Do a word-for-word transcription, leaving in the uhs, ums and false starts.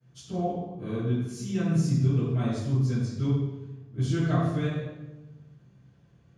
Sto euh, de ti an sito, donc maestro de San Sito, monsieur qui a fait